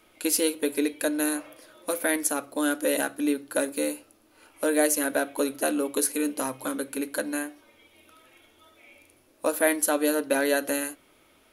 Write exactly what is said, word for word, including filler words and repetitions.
किसी एक पे क्लिक करना है और फ्रेंड्स आपको यहाँ पे यहाँ पे क्लिक करके और गाइस यहाँ पे आपको दिखता है लॉक स्क्रीन, तो आपको यहाँ पे क्लिक करना है और फ्रेंड्स आप यहाँ से बैक जाते हैं